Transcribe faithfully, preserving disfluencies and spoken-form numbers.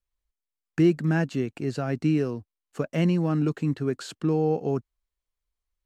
Big Magic is ideal for anyone looking to explore or